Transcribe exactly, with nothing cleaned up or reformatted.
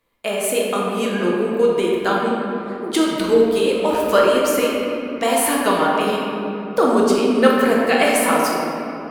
ایسے امیر لوگوں کو دیکھتا ہوں جو دھوکے اور فریب سے پیسہ کماتے ہیں تو مجھے نفرت کا احساس ہوتا ہے۔